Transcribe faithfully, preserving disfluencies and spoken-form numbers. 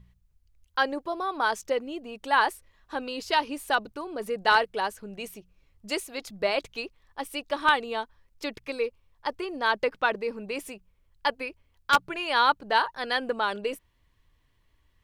ਅਨੁਪਮਾ ਮਾਸਟਰਨੀ ਦੀ class ਹਮੇਸ਼ਾ ਹੀ ਸਭ ਤੋਂ ਮਜ਼ੇਦਾਰ ਕਲਾਸ ਹੁੰਦੀ ਸੀ ਜਿਸ ਵਿੱਚ ਬੈਠ ਕੇ ਅਸੀਂ ਕਹਾਣੀਆਂ, ਚੁਟਕਲੇ ਅਤੇ ਨਾਟਕ ਪੜ੍ਹਦੇ ਹੁੰਦੇ ਸੀ ਅਤੇ ਆਪਣੇ ਆਪ ਦਾ ਆਨੰਦ ਮਾਣਦੇ।